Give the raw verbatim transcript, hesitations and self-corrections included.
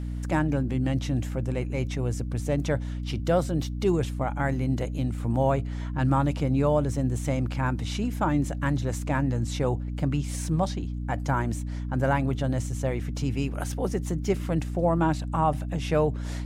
scandal been mentioned for the Late Late Show as a presenter. She doesn't do it for Arlinda in Fermoy. And Monica in Youghal is in the same camp. She finds Angela Scanlon's show can be smutty at times and the language unnecessary for T V. Well, I suppose it's a different format of a show.